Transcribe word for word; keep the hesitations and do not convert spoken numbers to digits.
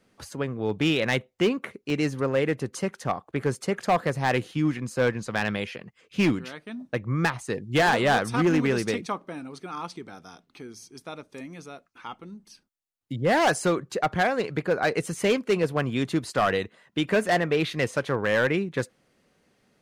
swing will be. And I think it is related to TikTok, because TikTok has had a huge insurgence of animation. Huge. You reckon? Like massive. Yeah, well, yeah, what's really, really big. TikTok ban. I was going to ask you about that, because is that a thing? Has that happened? Yeah, so t- apparently, because I, it's the same thing as when YouTube started, because animation is such a rarity, just